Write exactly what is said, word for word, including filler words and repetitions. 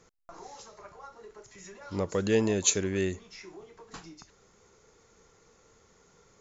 нападение червей